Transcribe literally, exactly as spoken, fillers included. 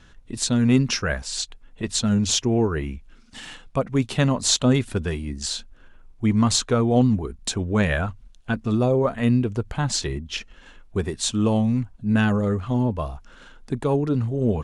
its own interest, its own story. But we cannot stay for these. We must go onward to where, at the lower end of the passage, with its long, narrow harbour, the Golden Horn